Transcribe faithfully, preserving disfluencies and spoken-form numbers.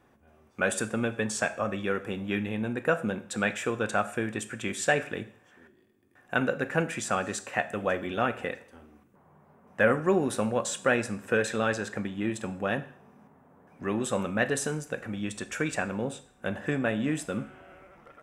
Most of them have been set by the European Union and the government to make sure that our food is produced safely and that the countryside is kept the way we like it. There are rules on what sprays and fertilisers can be used and when, rules on the medicines that can be used to treat animals and who may use them,